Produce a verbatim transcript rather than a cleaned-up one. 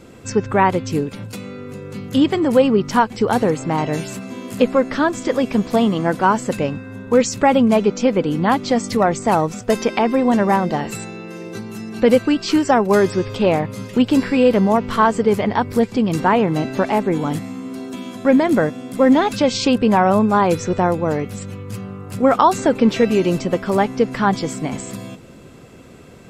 with gratitude. Even the way we talk to others matters. If we're constantly complaining or gossiping, we're spreading negativity not just to ourselves but to everyone around us. But if we choose our words with care, we can create a more positive and uplifting environment for everyone. Remember, we're not just shaping our own lives with our words. We're also contributing to the collective consciousness.